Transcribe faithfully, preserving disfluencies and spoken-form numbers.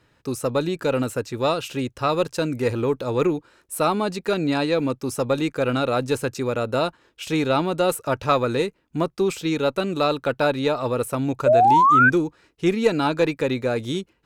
ಮತ್ತು ಸಬಲೀಕರಣ ಸಚಿವ ಶ್ರೀ ಥಾವರ್ ಚಂದ್ ಗೆಹ್ಲೋಟ್ ಅವರು ಸಾಮಾಜಿಕ ನ್ಯಾಯ ಮತ್ತು ಸಬಲೀಕರಣ ರಾಜ್ಯ ಸಚಿವರಾದ ಶ್ರೀ ರಾಮದಾಸ್ ಅಠಾವಲೆ ಮತ್ತು ಶ್ರೀ ರತನ್ ಲಾಲ್ ಕಟಾರಿಯಾ ಅವರ ಸಮ್ಮುಖದಲ್ಲಿ ಇಂದು ಹಿರಿಯ ನಾಗರಿಕರಿಗಾಗಿ